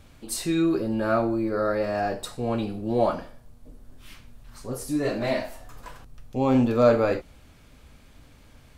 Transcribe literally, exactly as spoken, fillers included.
two, and now we are at twenty-one. So let's do that math. one divided by